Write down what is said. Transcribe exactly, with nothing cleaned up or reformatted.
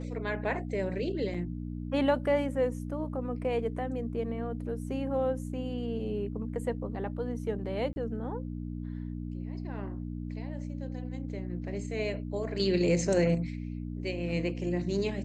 formar parte, horrible. Y lo que dices tú, como que ella también tiene otros hijos y como que se ponga a la posición de ellos, ¿no? Claro, claro, sí, totalmente. Me parece horrible eso de, de, de que los niños